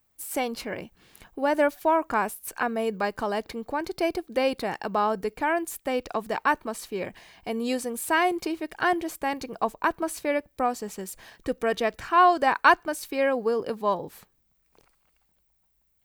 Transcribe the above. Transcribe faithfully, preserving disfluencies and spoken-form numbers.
century. Weather forecasts are made by collecting quantitative data about the current state of the atmosphere and using scientific understanding of atmospheric processes to project how the atmosphere will evolve.